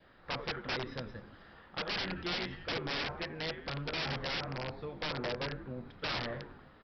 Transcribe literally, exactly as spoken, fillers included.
Perfect licence है। अगर in case कल मार्केट ने पंद्रह हजार नौ सौ का लेवल टूटता है